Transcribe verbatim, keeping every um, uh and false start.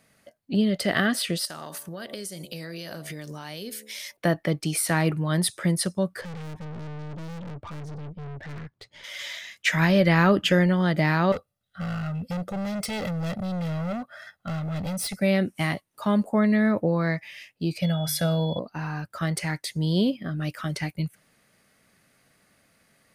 You know, to ask yourself, what is an area of your life that the decide once principle could have an immediate or positive impact? Try it out, journal it out, um, implement it, and let me know um, on Instagram at Calm Corner, or you can also uh, contact me. Uh, my contact information